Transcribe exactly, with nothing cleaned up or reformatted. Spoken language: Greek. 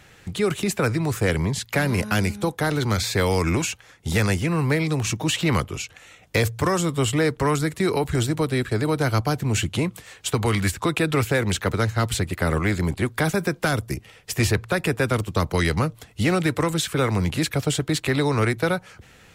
Η Ορχήστρα Δήμου Θέρμης κάνει mm. ανοιχτό κάλεσμα σε όλους για να γίνουν μέλη του μουσικού σχήματος. Ευπρόσδεκτος, λέει, πρόσδεκτη οποιοδήποτε ή οποιαδήποτε αγαπά τη μουσική στο Πολιτιστικό Κέντρο Θέρμης Καπετάν Χάπισσα και Καρολή Δημητρίου κάθε Τετάρτη στις επτά και τέσσερα το απόγευμα γίνονται οι πρόβες φιλαρμονικής, καθώς επίσης και λίγο νωρίτερα